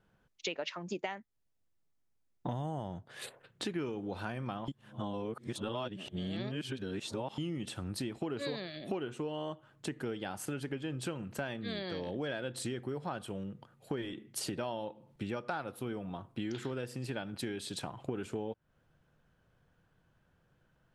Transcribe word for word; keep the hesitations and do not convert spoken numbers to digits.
这个成绩单。哦，这个我还蛮呃，知道您是的英语成绩，或者说、嗯、或者说这个雅思的这个认证，在你的未来的职业规划中会起到比较大的作用吗？比如说在新西兰的就业市场，或者说。